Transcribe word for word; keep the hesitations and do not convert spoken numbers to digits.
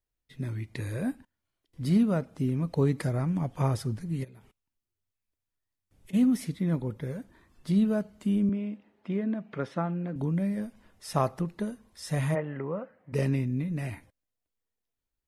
සිටින විට ජීවත් වීම කොයිතරම් අපහසුද කියලා. එහෙම සිටිනකොට ජීවත් වීමේ තියෙන ප්‍රසන්න ගුණය, සතුට, සැහැල්ලුව දැනෙන්නේ නැහැ.